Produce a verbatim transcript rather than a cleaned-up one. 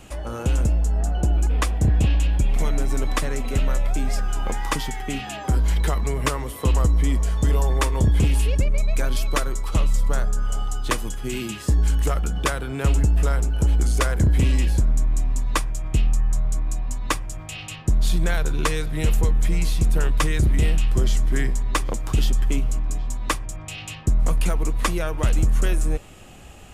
Uh, pointers in the paddock, get my piece. I push a P. Uh, cop new hammers for my P. We don't want no peace. Got a spot across the spot, just for peace. Drop the data, now we plotting exotic peas. She not a lesbian for peace, she turned lesbian. Push a P. I'm push a P. I'm capital P, I write these presidents.